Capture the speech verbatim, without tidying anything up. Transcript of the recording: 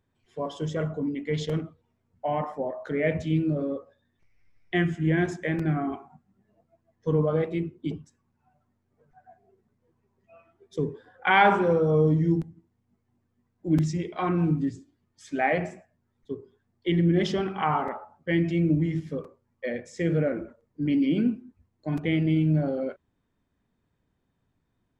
for social communication or for creating uh, influence and uh, propagating it. So as uh, you will see on this slides, so illumination are painting with uh, several meaning containing uh,